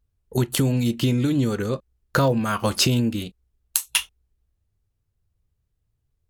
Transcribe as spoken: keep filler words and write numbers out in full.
ocung i kin lunyodo ka omako cinggi.